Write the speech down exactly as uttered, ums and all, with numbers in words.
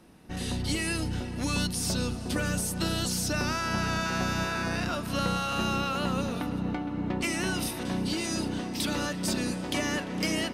You would suppress the sigh of love if you tried to get it.